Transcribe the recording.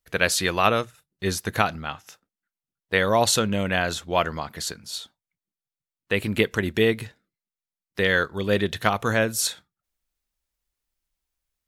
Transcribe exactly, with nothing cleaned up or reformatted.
that I see a lot of is the cottonmouth. They are also known as water moccasins. They can get pretty big. They're related to copperheads.